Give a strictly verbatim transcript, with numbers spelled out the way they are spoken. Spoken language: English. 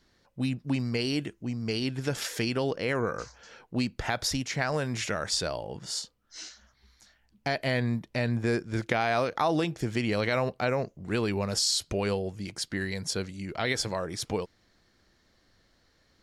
We we made we made the fatal error. We Pepsi challenged ourselves. And and the the guy, I'll, I'll link the video. Like I don't I don't really want to spoil the experience of you. I guess I've already spoiled.